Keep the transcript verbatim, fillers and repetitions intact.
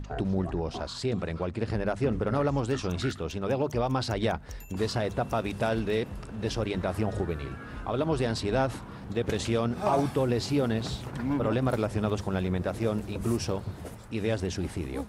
tumultuosas, siempre, en cualquier generación, pero no hablamos de eso, insisto, sino de algo que va más allá de esa etapa vital de desorientación juvenil. Hablamos de ansiedad, depresión, autolesiones, problemas relacionados con la alimentación, incluso ideas de suicidio.